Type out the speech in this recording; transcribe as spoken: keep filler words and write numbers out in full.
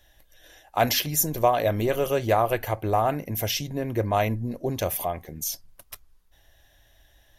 Anschließend war er mehrere Jahre Kaplan in verschiedenen Gemeinden Unterfrankens.